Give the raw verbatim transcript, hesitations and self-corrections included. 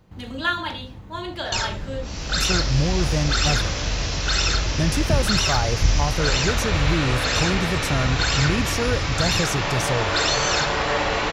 เดี๋ยวมึงเล่ามาดิว่ามันเกิดอะไรขึ้น More than ever. In two thousand five, author Richard Louv coined the term nature deficit disorder.